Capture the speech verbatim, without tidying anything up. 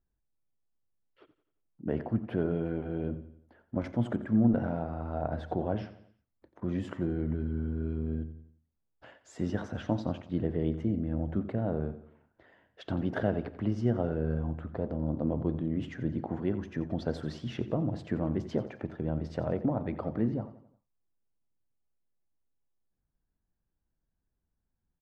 Bah écoute, euh, moi je pense que tout le monde a, a ce courage. Il faut juste le, le- saisir sa chance, hein, je te dis la vérité. Mais en tout cas, euh, je t'inviterai avec plaisir, euh, en tout cas dans, dans ma boîte de nuit, si tu veux découvrir ou si tu veux qu'on s'associe. Je sais pas, moi, si tu veux investir, tu peux très bien investir avec moi, avec grand plaisir.